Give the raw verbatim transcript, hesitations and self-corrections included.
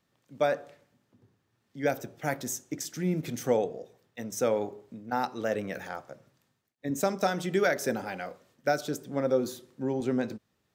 but you have to practice extreme control, and so not letting it happen. And sometimes you do exit a high note. That's just one of those rules are meant to